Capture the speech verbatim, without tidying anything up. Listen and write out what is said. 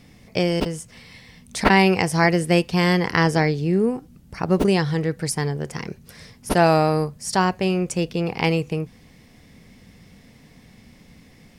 is trying as hard as they can, as are you, probably one hundred percent of the time. So stopping, taking anything.